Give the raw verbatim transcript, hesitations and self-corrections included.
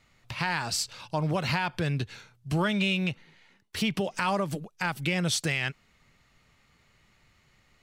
pass on what happened bringing people out of Afghanistan.